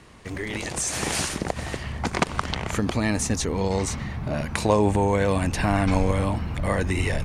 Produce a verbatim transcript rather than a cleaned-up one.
Ingredients from plant essential oils, uh, clove oil and thyme oil are the uh,